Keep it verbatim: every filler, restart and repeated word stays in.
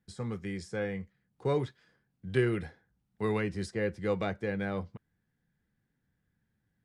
some of these saying, quote, "Dude, we're way too scared to go back there now."